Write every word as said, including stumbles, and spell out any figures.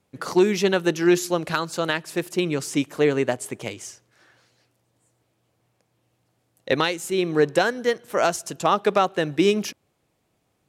conclusion of the Jerusalem Council in Acts fifteen, you'll see clearly that's the case. It might seem redundant for us to talk about them being true,